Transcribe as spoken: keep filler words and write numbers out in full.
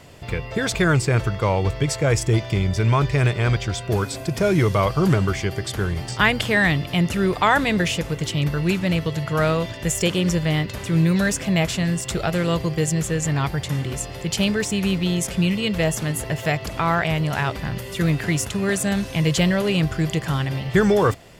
Here's Karen Sanford Gall with Big Sky State Games and Montana Amateur Sports to tell you about her membership experience. I'm Karen, and through our membership with the Chamber, we've been able to grow the State Games event through numerous connections to other local businesses and opportunities. The Chamber C V B's community investments affect our annual outcome through increased tourism and a generally improved economy. Hear more of